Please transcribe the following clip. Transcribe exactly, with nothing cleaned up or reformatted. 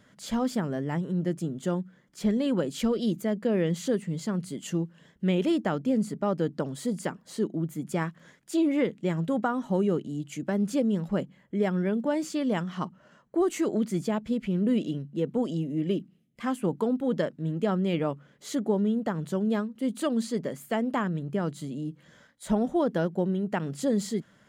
敲响了蓝营的警钟。前立委邱毅在个人社群上指出，美丽岛电子报的董事长是吴子嘉，近日两度帮侯友宜举办见面会，两人关系良好。过去吴子嘉批评绿营也不遗余力，他所公布的民调内容是国民党中央最重视的三大民调之一，从获得国民党正式